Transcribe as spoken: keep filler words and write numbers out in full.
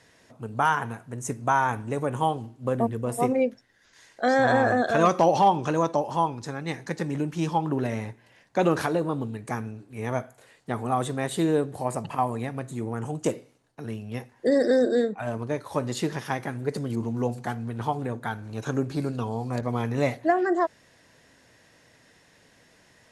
เหมือนบ้านอ่ะเป็นสิบบ้านเรียกเป็นห้องเบอร์หนึ่งถึงเบอร์สิบใช่เขาเรียกว่าโต๊ะห้องเขาเรียกว่าโต๊ะห้องฉะนั้นเนี่ยก็จะมีรุ่นพี่ห้องดูแลก็โดนคัดเลือกมาเหมือนเหมือนกันอย่างเงี้ยแบบอย่างของเราใช่ไหมชื่อพอสำเภาอย่างเงี้ยมันจะอยู่ประมาณห้องเจ็ดอะไรอย่างเงี้ยอืมอืมอืมเออมันก็คนจะชื่อคล้ายๆกันมันก็จะมาอยู่รวมๆกันเป็นห้องเดียวกันเงี้ยทั้งรุ่นพี่รุ่นน้องอะไรประมาณนี้แหละแล้วมันท